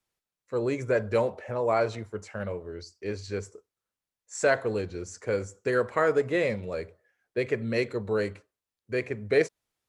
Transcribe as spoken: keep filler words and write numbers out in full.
for leagues that don't penalize you for turnovers is just sacrilegious because they're a part of the game. Like they could make or break. They could basically